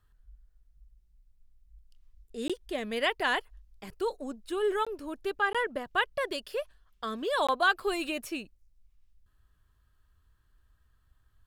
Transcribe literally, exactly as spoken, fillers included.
এই ক্যামেরাটার এত উজ্জ্বল রং ধরতে পারার ব্যাপারটা দেখে আমি অবাক হয়ে গেছি!